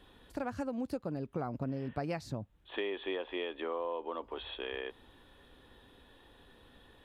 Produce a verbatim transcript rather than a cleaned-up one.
Has trabajado mucho con el clown, con el payaso. Sí, sí, así es. Yo, bueno, pues... Eh...